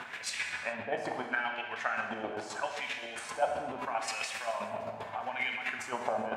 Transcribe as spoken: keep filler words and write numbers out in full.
And basically now what we're trying to do is help people step through the process from, I want to get my concealed permit,